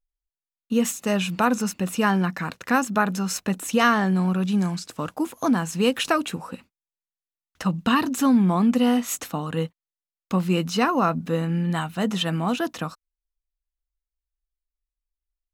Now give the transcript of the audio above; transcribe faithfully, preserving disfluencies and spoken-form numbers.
Jest też bardzo specjalna kartka z bardzo specjalną rodziną stworków o nazwie kształciuchy. To bardzo mądre stwory. Powiedziałabym nawet, że może trochę